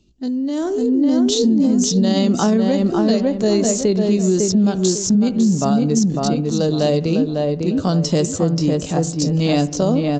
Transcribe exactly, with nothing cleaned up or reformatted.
And now you and mention now his name, I recollect, I recollect they said they he was much he was smitten by this particular lady, lady the Contessa di Castagneto.